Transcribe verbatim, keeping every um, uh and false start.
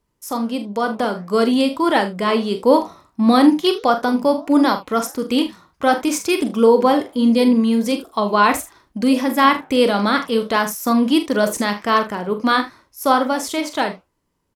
सङ्गीतबद्ध गरिएको र गाइएको मन की पतङ्गको पुनः प्रस्तुति प्रतिष्ठित ग्लोबल इन्डियन म्युजिक अवार्ड्स दुई हजार तेह्रमा एउटा सङ्गीत रचनाकारका रूपमा सर्वश्रेष्ठ